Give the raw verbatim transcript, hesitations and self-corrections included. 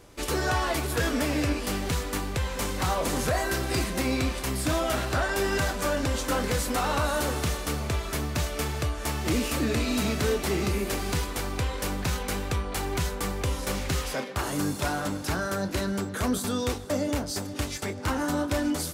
Leicht für mich, auch wenn ich dich zur Hölle wünscht manches Mal. Ich liebe dich. Seit ein paar Tagen kommst du erst spät abends